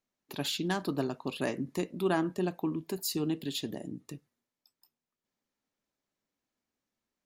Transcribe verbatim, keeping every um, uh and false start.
trascinato dalla corrente durante la colluttazione precedente.